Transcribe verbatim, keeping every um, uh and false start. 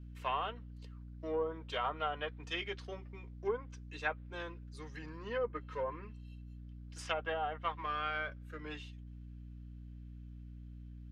fahren und wir haben da einen netten Tee getrunken und ich habe ein Souvenir bekommen. Das hat er einfach mal für mich